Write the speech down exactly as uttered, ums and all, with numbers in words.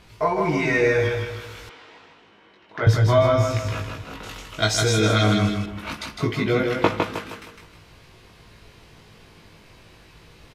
Oh yeah. Quest bars. That's the um, cookie dough.